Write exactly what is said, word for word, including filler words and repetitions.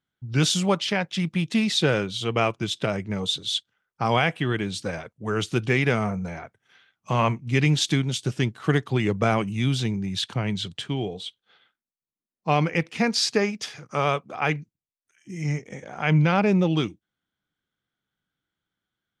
This is what ChatGPT says about this diagnosis. How accurate is that? Where's the data on that? Um, getting students to think critically about using these kinds of tools. Um, at Kent State, uh, I, I'm not in the loop.